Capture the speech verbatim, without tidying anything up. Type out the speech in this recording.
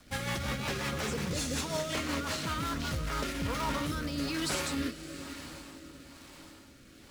There's a big hole in my heart where all the money used to